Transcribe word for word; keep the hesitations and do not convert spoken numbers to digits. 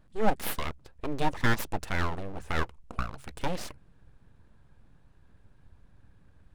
you accept and give hospitality without qualification.